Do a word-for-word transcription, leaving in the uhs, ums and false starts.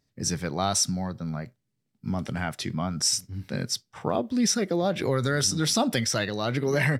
is if it lasts more than like a month and a half, two months, mm-hmm. then it's probably psychological, or there's there's something psychological there.